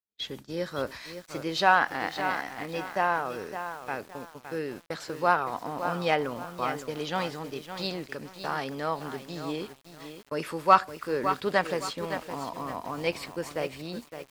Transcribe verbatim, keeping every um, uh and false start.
Je veux dire, euh, c'est déjà un, un, un état euh, qu'on peut percevoir en, en y allant. Parce que les gens, ils ont des piles comme ça, énormes, de billets. Bon, il faut voir que le taux d'inflation en, en, en ex-Yougoslavie